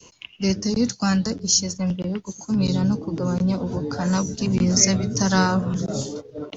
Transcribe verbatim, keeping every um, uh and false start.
Leta y'u Rwanda ishyize imbere gukumira no kugabanya ubukana bw'ibiza bitaraba